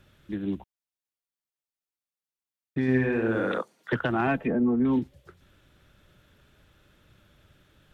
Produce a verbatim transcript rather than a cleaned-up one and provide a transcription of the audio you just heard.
لازم يكون في قناعاتي انه اليوم